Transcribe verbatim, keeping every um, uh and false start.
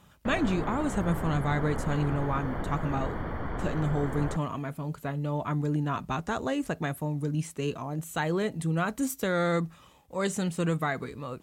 Mind you, I always have my phone on vibrate, so I don't even know why I'm talking about putting the whole ringtone on my phone, because I know I'm really not about that life. Like, my phone really stay on silent, do not disturb, or some sort of vibrate mode.